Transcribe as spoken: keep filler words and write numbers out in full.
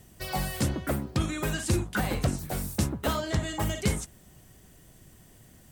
Boogie with a suitcase.